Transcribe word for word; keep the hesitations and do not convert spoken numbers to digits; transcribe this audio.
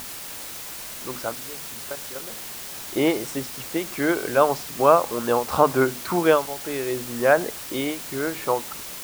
Donc c'est un business qui me passionne. Et c'est ce qui fait que là en six mois on est en train de tout réinventer les Résignal et que je suis en